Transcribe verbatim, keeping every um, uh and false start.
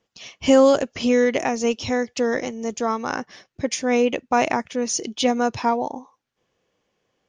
Hill appeared as a character in the drama, portrayed by actress Gemma Powell.